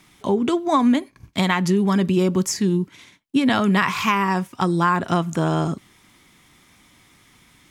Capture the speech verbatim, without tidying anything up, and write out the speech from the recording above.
older woman, and I do want to be able to, you know, not have a lot of the